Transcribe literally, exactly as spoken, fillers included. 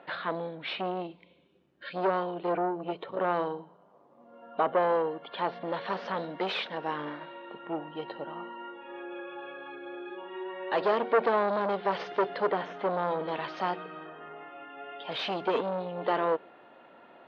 خموشی خیال روی تو را و باد که از نفسم بشنوند بوی تو را. اگر به دامن وصل تو دست ما نرسد، کشیده ایم در